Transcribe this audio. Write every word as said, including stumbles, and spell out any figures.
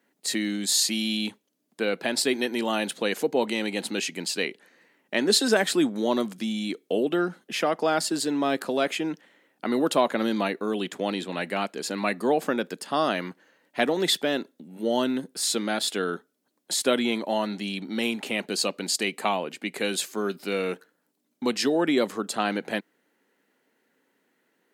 to see the Penn State Nittany Lions play a football game against Michigan State. And this is actually one of the older shot glasses in my collection. I mean, we're talking, I'm in my early twenties when I got this. And my girlfriend at the time had only spent one semester studying on the main campus up in State College, because for the majority of her time at Penn